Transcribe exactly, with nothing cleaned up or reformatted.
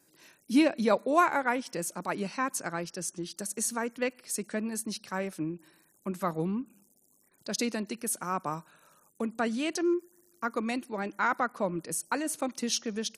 Ihr, ihr Ohr erreicht es, aber ihr Herz erreicht es nicht. Das ist weit weg, sie können es nicht greifen. Und warum? Da steht ein dickes Aber. Und bei jedem Argument, wo ein Aber kommt, ist alles vom Tisch gewischt